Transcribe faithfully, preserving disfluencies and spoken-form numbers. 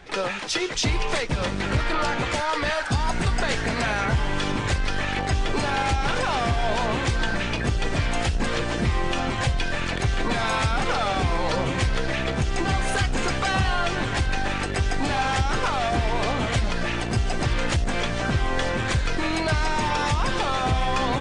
Cheap, cheap faker, looking like a farm melt off the baker now. No, no, no sex appeal, no, no.